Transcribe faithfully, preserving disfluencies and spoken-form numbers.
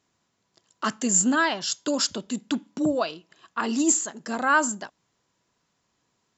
а ты знаешь то что ты тупой алиса гораздо